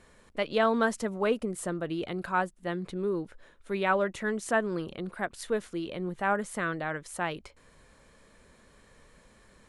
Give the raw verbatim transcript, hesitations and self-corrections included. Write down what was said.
That yell must have wakened somebody and caused them to move, for Yowler turned suddenly and crept swiftly and without a sound out of sight.